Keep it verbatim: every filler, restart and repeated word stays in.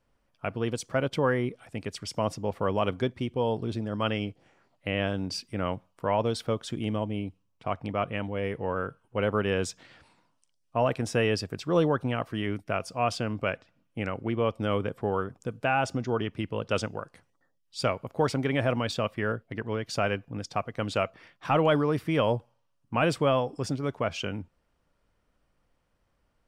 I believe it's predatory. I think it's responsible for a lot of good people losing their money. And, you know, for all those folks who email me talking about Amway or whatever it is, all I can say is if it's really working out for you, that's awesome. But, you know, we both know that for the vast majority of people, it doesn't work. So, of course, I'm getting ahead of myself here. I get really excited when this topic comes up. How do I really feel? Might as well listen to the question.